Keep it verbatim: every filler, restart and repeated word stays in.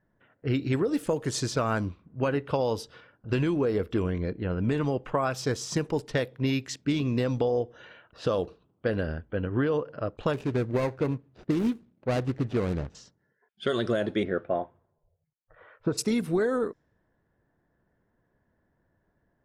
He, he really focuses on what it calls the new way of doing it, you know, the minimal process, simple techniques, being nimble. So been a been a real uh, pleasure to welcome Steve. Glad you could join us. Certainly glad to be here, Paul. So Steve, where